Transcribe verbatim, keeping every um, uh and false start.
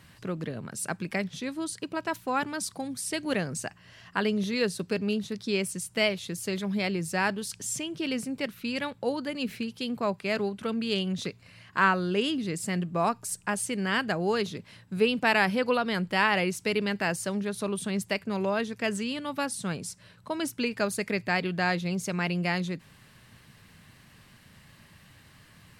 programas, aplicativos e plataformas com segurança. Além disso, permite que esses testes sejam realizados sem que eles interfiram ou danifiquem qualquer outro ambiente. A Lei de Sandbox, assinada hoje, vem para regulamentar a experimentação de soluções tecnológicas e inovações, como explica o secretário da Agência Maringá de